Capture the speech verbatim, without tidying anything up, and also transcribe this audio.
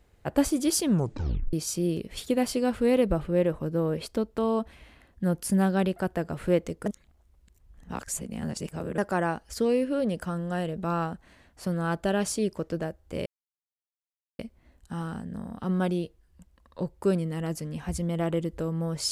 私自身もいいし、引き出しが増えれば増えるほど人とのつながり方が増えてくる。だからそういうふうに考えれば、その新しいことだってあのあんまり億劫にならずに始められると思うし、